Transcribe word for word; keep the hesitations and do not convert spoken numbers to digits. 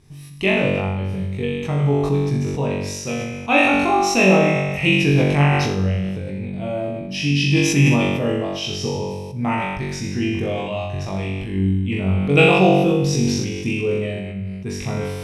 get at that, I think. It kind of all clicked into place. So I, I can't say I hated her character or anything. Um, she, she did seem like very much a sort of manic pixie dream girl archetype who, you know, but then the whole film seems to be dealing in this kind of